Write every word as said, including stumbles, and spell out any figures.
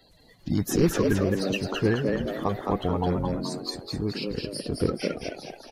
Die I C E-Verbindung zwischen Köln, Frankfurt am Main ist Zielstelle der Deutschen.